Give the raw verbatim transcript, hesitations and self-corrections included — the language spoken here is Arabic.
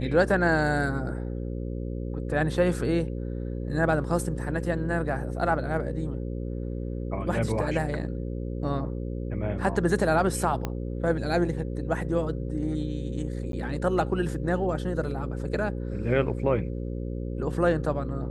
دلوقتي انا كنت يعني شايف ايه، ان انا بعد ما خلصت امتحانات يعني ان انا ارجع العب الالعاب القديمه. اه الواحد اللعبة اشتاق لها وحشك. يعني. اه. تمام حتى اه. بالذات الالعاب الصعبه، فاهم؟ الالعاب اللي كانت الواحد يقعد ي- يعني يطلع كل اللي في دماغه عشان يقدر يلعبها، فاكرها؟ اللي هي الاوفلاين. الاوفلاين طبعا اه.